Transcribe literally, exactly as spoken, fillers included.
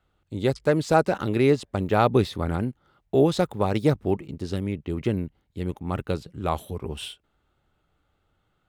یَتھ تَمہِ ساتہٕ انگریز پنجاب ٲسۍ وَنان، اوس اکھ واریاہ بوٚڑ انتظامی ڈویژن ییٚمیُک مرکز لاہور اوس۔